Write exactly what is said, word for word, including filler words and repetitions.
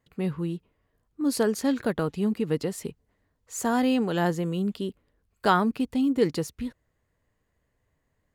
میں ہوئی مسلسل کٹوتیوں کی وجہ سے سارے ملازمین کی کام کے تئیں دلچسپی